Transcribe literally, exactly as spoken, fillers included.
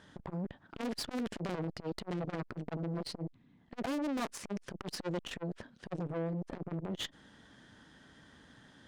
I have sworn fidelity to my work of demolition, and I will not cease to pursue the truth through the ruins of anguish.